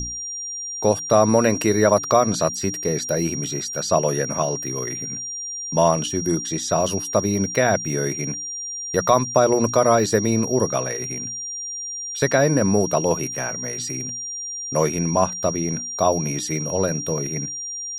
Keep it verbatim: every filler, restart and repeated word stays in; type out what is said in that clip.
Kohtaan monenkirjavat kansat sitkeistä ihmisistä salojen haltioihin, maan syvyyksissä asustaviin kääpiöihin ja kamppailun karaisemiin urgaleihin, sekä ennen muuta lohikäärmeisiin, noihin mahtaviin, kauniisiin olentoihin,